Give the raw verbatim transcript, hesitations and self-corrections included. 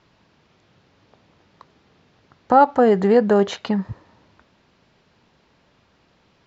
папа и две дочки